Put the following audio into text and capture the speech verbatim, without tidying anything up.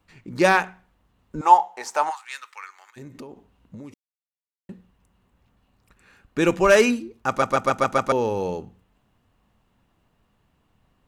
Ya no estamos viendo por el momento mucho, pero por ahí